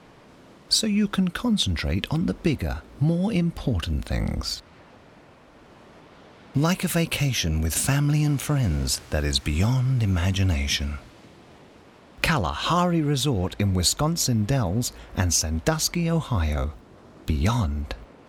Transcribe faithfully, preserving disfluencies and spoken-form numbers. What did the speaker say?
so you can concentrate on the bigger, more important things. Like a vacation with family and friends that is beyond imagination. Kalahari Resort in Wisconsin Dells and Sandusky, Ohio. Beyond